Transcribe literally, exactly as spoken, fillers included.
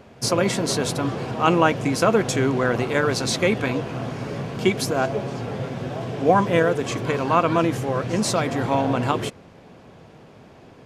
Ventilation system, unlike these other two where the air is escaping, keeps that warm air that you paid a lot of money for inside your home and helps you